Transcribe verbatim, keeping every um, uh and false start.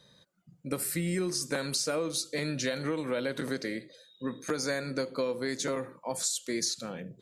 The fields themselves in general relativity represent the curvature of spacetime.